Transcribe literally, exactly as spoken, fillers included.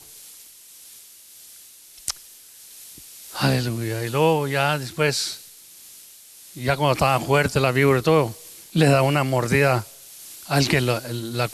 Aleluya. Y luego ya después, ya cuando estaban fuertes la víbora y todo, le da una mordida al que la, la